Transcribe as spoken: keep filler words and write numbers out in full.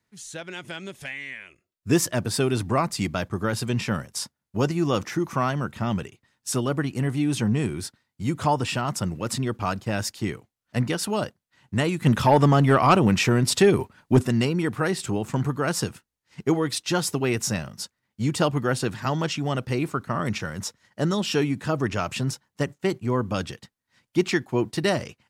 seven F M The Fan. This episode is brought to you by Progressive Insurance. Whether you love true crime or comedy, celebrity interviews or news, you call the shots on what's in your podcast queue. And guess what? Now you can call them on your auto insurance too with the Name Your Price tool from Progressive. It works just the way it sounds. You tell Progressive how much you want to pay for car insurance, and they'll show you coverage options that fit your budget. Get your quote today